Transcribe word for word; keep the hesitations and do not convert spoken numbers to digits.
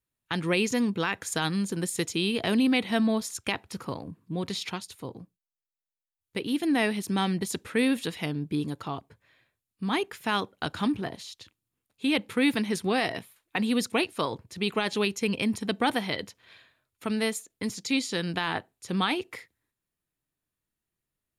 And raising black sons in the city only made her more skeptical, more distrustful. But even though his mum disapproved of him being a cop, Mike felt accomplished. He had proven his worth, and he was grateful to be graduating into the Brotherhood from this institution that, to Mike,